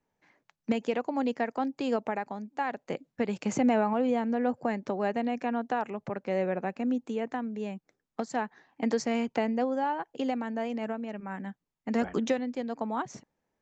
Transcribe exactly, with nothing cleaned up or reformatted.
Me quiero comunicar contigo para contarte, pero es que se me van olvidando los cuentos, voy a tener que anotarlos porque de verdad que mi tía también. O sea, entonces está endeudada y le manda dinero a mi hermana. Entonces Bueno, yo no entiendo cómo hace.